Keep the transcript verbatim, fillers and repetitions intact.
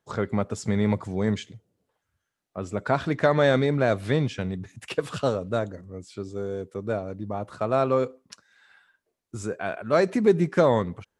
הוא חלק מהתסמינים הקבועים שלי. אז לקח לי כמה ימים להבין שאני בהתקף חרדה גם, אז שזה, אתה יודע, אני בהתחלה לא... זה, לא הייתי בדיכאון,